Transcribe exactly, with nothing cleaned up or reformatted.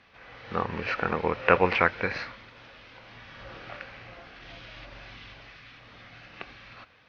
Now I'm just gonna go double check this.